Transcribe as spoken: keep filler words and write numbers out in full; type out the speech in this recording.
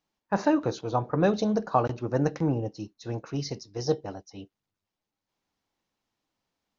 Her focus was on promoting the college within the community to increase its visibility.